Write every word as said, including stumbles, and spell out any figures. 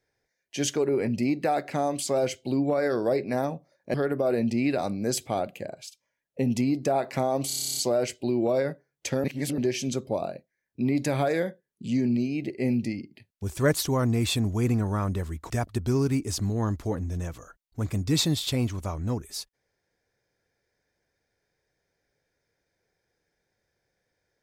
Just go to Indeed.com slash Blue Wire right now and heard about Indeed on this podcast. Indeed.com slash Blue Wire. Terms and conditions apply. Need to hire? You need Indeed. With threats to our nation waiting around every corner, adaptability is more important than ever. When conditions change without notice,